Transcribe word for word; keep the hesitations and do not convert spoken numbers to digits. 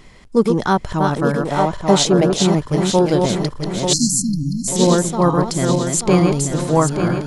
Looking up, however, as she mechanically folded it, Lord Warburton standing before her.